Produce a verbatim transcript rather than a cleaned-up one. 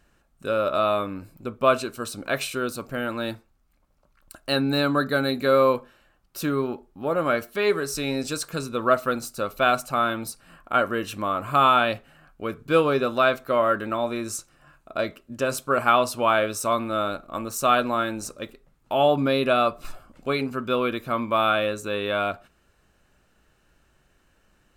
the um, the budget for some extras apparently. And then we're going to go to one of my favorite scenes just because of the reference to Fast Times at Ridgemont High with Billy the lifeguard and all these like desperate housewives on the on the sidelines, like all made up, waiting for Billy to come by as they uh,